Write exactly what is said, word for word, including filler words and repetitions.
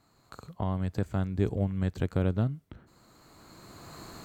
Ahmet Efendi on metrekareden